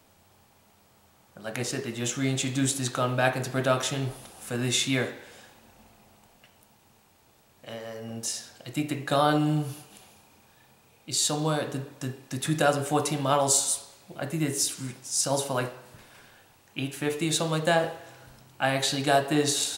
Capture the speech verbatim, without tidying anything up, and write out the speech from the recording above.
And like I said, they just reintroduced this gun back into production for this year. And I think the gun is somewhere, the, the, the two thousand fourteen models, I think it sells for like eight fifty or something like that. I actually got this